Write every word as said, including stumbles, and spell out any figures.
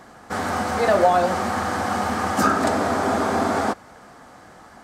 in a while.